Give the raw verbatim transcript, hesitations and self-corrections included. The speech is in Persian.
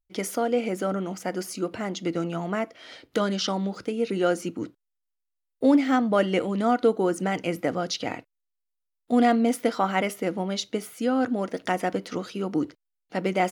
که سال هزار و نهصد و سی و پنج به دنیا آمد دانش آموخته ریاضی بود. اون هم با لئوناردو گوزمن ازدواج کرد. اونم مثل خواهر سومش بسیار مورد غضب تروخیو بود و به دست